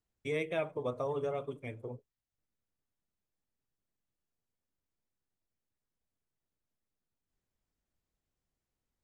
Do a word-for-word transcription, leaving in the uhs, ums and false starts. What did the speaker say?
ये है क्या, आपको बताओ जरा कुछ मेरे को।